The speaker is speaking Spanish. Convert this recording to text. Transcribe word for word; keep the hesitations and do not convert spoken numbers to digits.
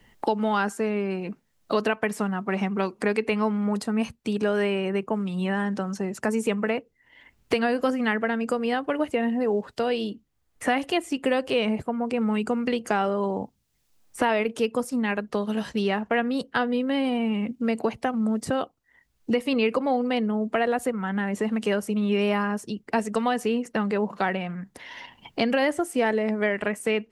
cómo hace otra persona. Por ejemplo, creo que tengo mucho mi estilo de, de comida, entonces casi siempre tengo que cocinar para mi comida por cuestiones de gusto y sabes que sí creo que es como que muy complicado saber qué cocinar todos los días. Para mí, a mí me, me cuesta mucho definir como un menú para la semana. A veces me quedo sin ideas y así como decís, tengo que buscar en, en redes sociales, ver recetas